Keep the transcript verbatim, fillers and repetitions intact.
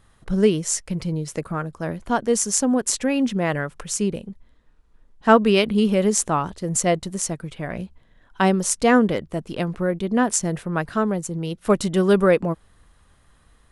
Police, continues the chronicler, thought this a somewhat strange manner of proceeding. Howbeit he hid his thought, and said to the secretary, I am astounded that the emperor did not send for my comrades and me for to deliberate more